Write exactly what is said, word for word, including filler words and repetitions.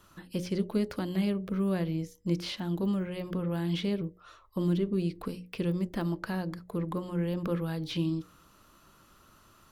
ekirikwetwa Nile Breweries nikishangwa omu rurembo rwa Njeru omuri Bwikwe kilomita mukaaga kuruga omu rurembo rwa Jinja.